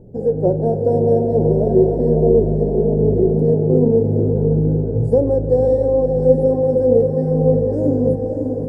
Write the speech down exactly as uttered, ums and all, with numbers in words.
Sama tayo, sama